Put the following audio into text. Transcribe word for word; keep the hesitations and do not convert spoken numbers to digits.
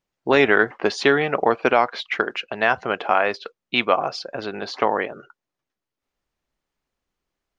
Later, the Syrian Orthodox Church anathematized Ibas as a Nestorian.